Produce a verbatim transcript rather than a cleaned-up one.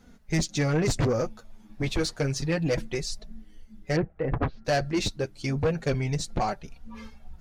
His journalist work, which was considered leftist, helped establish the Cuban Communist Party.